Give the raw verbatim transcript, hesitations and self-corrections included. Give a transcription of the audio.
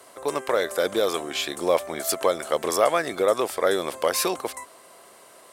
Законопроект, обязывающий глав муниципальных образований, городов, районов, поселков